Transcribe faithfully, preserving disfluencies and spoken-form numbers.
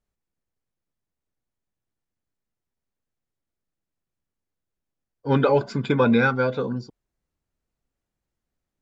Und auch zum Thema Nährwerte und so.